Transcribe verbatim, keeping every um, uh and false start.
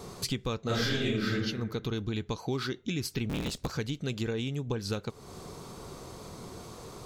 по отношению к женщинам, которые были похожи или стремились походить на героиню Бальзака.